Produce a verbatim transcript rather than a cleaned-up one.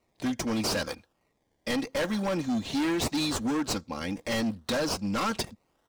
through twenty-seven. And everyone who hears these words of mine and does not